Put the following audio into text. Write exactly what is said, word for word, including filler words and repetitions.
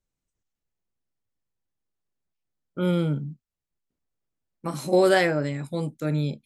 うん。魔法だよね、本当に。